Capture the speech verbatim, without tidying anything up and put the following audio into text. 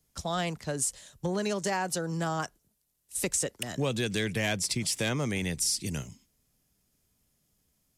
decline because millennial dads are not fix-it men. Well, did their dads teach them? I mean, it's, you know,